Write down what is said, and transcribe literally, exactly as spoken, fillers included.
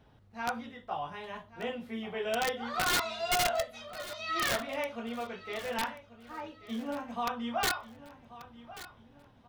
ถ้าพี่ติดต่อให้นะเล่นฟรีไปเลยดีป่ะจริงเนี่ยพี่ให้คนนี้มาเป็นเกสด้วยนะอิงค์วรันธรดีป่ะ